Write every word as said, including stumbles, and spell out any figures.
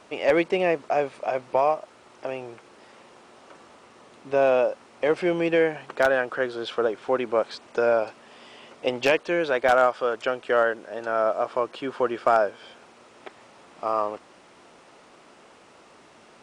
I mean, everything I've I've I've bought. I mean, the air fuel meter, got it on Craigslist for like forty bucks. The injectors I got off a junkyard and uh, off a Q forty-five. Um,